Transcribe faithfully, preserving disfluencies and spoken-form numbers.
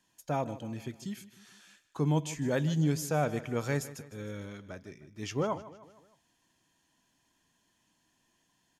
stars dans ton effectif, comment tu alignes ça avec le reste euh, bah, des, des joueurs.